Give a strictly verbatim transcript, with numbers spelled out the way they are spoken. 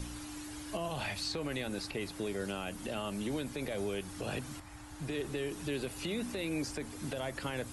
Oh, I have so many on this case, believe it or not. Um, you wouldn't think I would, but there, there, there's a few things that, that I kind of